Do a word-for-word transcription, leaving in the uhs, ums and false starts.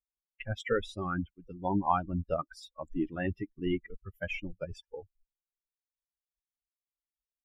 Castro signed with the Long Island Ducks of the Atlantic League of Professional Baseball.